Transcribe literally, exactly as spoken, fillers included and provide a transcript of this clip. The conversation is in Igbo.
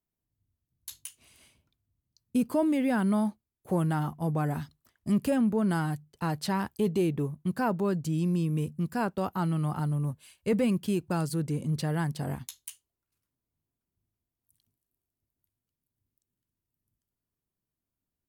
Iko mmiri anọ kwụ na ọgbara, nke mbụ na-acha edo edo, nke abụọ dị ime ime, nke atọ anụnụ anụnụ, ebe nke ikpeazụ dị nchara nchara.